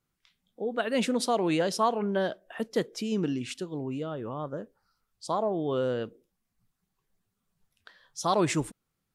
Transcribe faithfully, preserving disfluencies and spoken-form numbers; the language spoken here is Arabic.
وبعدين شنو صار وياي؟ صار إنه حتى التيم اللي يشتغل وياي وهذا صاروا صاروا يشوفوا